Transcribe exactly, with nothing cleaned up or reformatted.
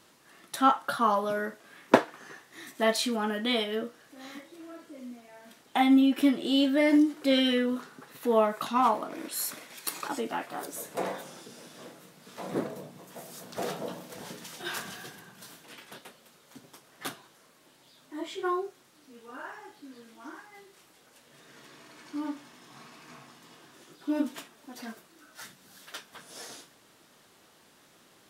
top collar that you want to do. And you can even do four collars. I'll be back, guys. No, she don't. She was. She was lying. Come on. Come on. Let's go.